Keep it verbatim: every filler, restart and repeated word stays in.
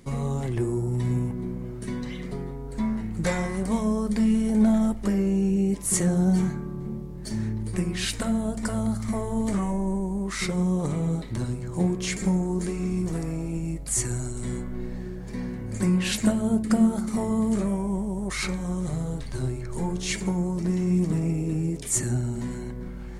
Дай води напиться, ти ж така хороша, дай хоч подивиться, ти ж така хороша, дай хоч подивиться.